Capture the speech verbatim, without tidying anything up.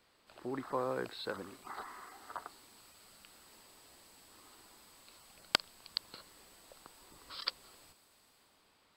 forty-five seventy.